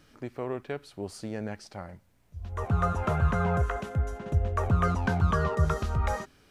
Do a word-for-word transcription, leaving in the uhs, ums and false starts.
Photo Tips. We'll see you next time.